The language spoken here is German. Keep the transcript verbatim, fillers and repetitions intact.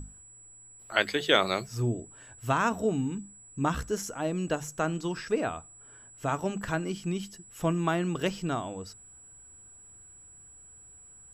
Eigentlich ja, ne? So, warum macht es einem das dann so schwer? Warum kann ich nicht von meinem Rechner aus?